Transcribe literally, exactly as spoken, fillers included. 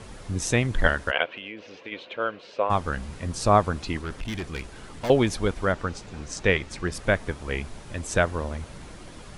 In the same paragraph, he uses these terms sovereign and sovereignty repeatedly, always with reference to the states, respectively and severally.